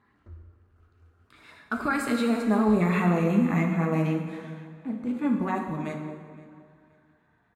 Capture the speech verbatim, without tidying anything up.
Of course, as you guys know, we are highlighting, I'm highlighting a different black woman